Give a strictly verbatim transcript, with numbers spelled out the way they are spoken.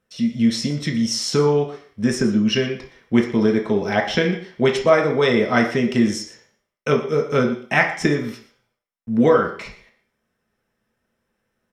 You, you seem to be so disillusioned with political action, which, by the way, I think is a, a, an active work